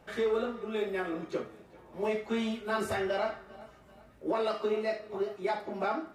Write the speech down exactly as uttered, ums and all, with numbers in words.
xéewalam du leen ñaan la muccam mooy kuy naan sàngara wala kuy lekk yàpp mbaam